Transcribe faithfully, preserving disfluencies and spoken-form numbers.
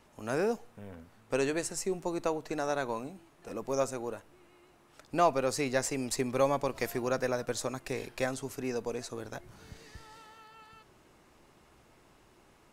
Una de dos. Mm. Pero yo hubiese sido un poquito Agustina de Aragón, ¿eh? Te lo puedo asegurar. No, pero sí, ya sin, sin broma, porque figúrate la de personas que, que han sufrido por eso, ¿verdad?